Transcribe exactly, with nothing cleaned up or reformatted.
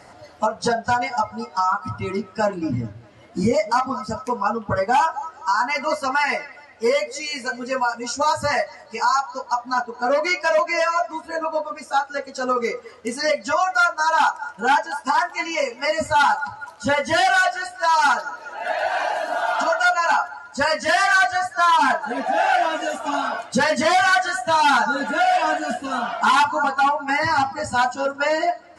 और जनता ने अपनी आंख टेढ़ी कर ली है। ये अब हम सबको मालूम पड़ेगा। आने दो समय। एक चीज मुझे विश्वास है कि आप तो अपना तो करोगे करोगे और दूसरे लोगों को भी साथ लेके चलोगे। इसलिए एक जोरदार नारा राजस्थान के लिए मेरे साथ, जय जय राजस्थान। जोरदार नारा, जय जय राजस्थान, जय जय राजस्थान, जय जय राजस्थान, जय जय राजस्थान। आपको बताऊं मैं आपके साथ में